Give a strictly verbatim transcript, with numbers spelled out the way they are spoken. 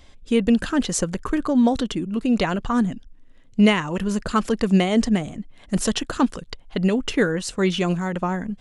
He had been conscious of the critical multitude looking down upon him. Now it was a conflict of man to man, and such a conflict had no terrors for his young heart of iron.